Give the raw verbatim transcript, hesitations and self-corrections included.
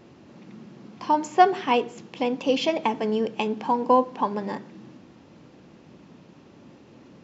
Thomson Heights Plantation Avenue and Punggol Promenade